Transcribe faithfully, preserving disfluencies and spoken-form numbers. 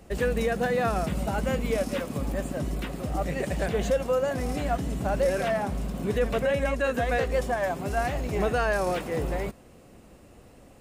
Special दिया था या सादा दिया तेरे को? Yes sir. तो आपने स्पेशल बोला नहीं, नहीं आपने सादा ही खाया। मुझे पता ही नहीं था। कैसा आया? मज़ा आया? नहीं मज़ा आया वाकई।